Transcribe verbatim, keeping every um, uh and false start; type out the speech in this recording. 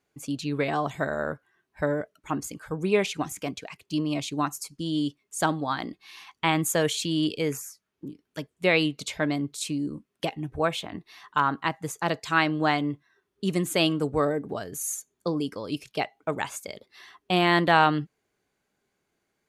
derail her her promising career. She wants to get into academia. She wants to be someone. And so she is like very determined to get an abortion um, at this at a time when even saying the word was illegal. You could get arrested. And um,